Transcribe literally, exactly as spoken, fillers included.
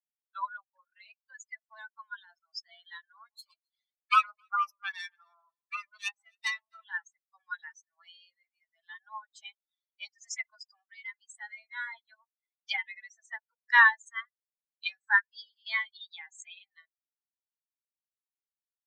Lo, lo correcto es que fuera como a las doce de la noche, pero pues para no demorarse tanto la hacen como a las nueve, diez de la noche. Entonces se acostumbra ir a misa de gallo, ya regresas a tu casa en familia y ya cenas.